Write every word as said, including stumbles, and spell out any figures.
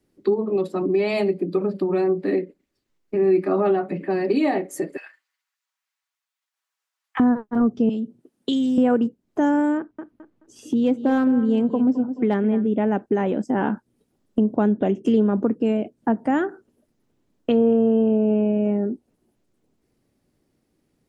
turnos también, distintos restaurantes eh, dedicados a la pescadería, etcétera. Ah, ok. Y ahorita sí estaban bien como esos planes de ir a la playa, o sea, en cuanto al clima, porque acá eh,